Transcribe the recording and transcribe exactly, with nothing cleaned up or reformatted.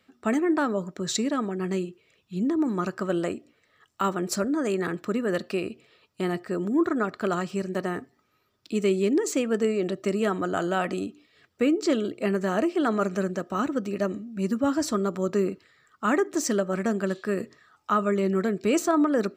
பன்னிரெண்டாம் வகுப்பு ஸ்ரீராமண்ணனை இன்னமும் மறக்கவில்லை. அவன் சொன்னதை நான் புரிவதற்கே எனக்கு மூன்று நாட்கள் ஆகியிருந்தன. இதை என்ன செய்வது என்று தெரியாமல் அல்லாடி பெஞ்சில் எனது அருகில் அமர்ந்திருந்த பார்வதியிடம் மெதுவாக சொன்னபோது அடுத்த சில வருடங்களுக்கு அவள் என்னுடன் பேசாமல் இருப்பாள்